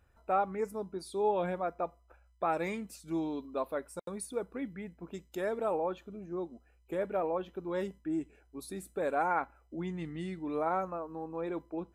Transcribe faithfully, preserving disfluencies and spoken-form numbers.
a mesma pessoa, arrematar parentes do, da facção, isso é proibido, porque quebra a lógica do jogo, quebra a lógica do R P. Você esperar o inimigo lá no, no, no aeroporto